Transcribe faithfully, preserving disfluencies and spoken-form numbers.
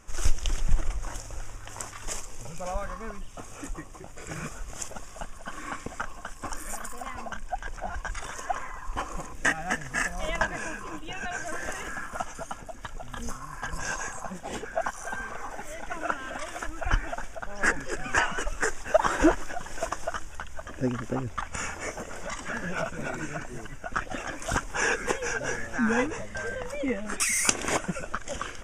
Presenta la vaca, Kevin. Thank you, thank you. Yeah. Yeah.